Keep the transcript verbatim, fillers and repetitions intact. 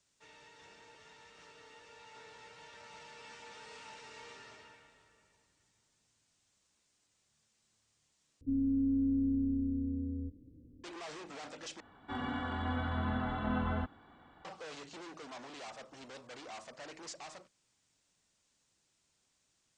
यकीनन कोई मामूली आफत नहीं, बहुत बड़ी आफत है, लेकिन इस आफत